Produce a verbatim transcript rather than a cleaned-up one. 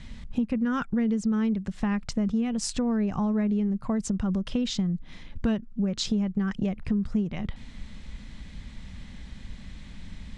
He could not rid his mind of the fact that he had a story already in the course of publication, but which he had not yet completed.